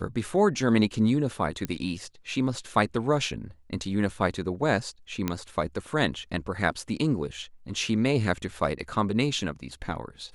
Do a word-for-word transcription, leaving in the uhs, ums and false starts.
Before Germany can unify to the east, she must fight the Russian, and to unify to the west, she must fight the French and perhaps the English, and she may have to fight a combination of these powers.